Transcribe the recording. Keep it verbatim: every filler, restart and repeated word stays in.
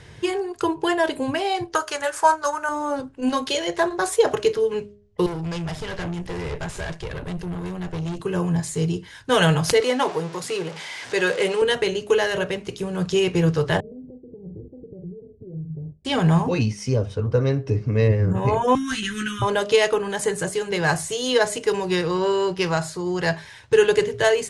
bien con buen argumento, que en el fondo uno no quede tan vacía, porque tú, tú me imagino también te debe pasar que de repente uno ve una película o una serie, no, no, no, serie no, pues imposible, pero en una película de repente que uno quede, pero total, ¿sí o no? Uy, sí, absolutamente. Me, me- No, y uno, uno queda con una sensación de vacío, así como que, oh, qué basura. Pero lo que te estaba diciendo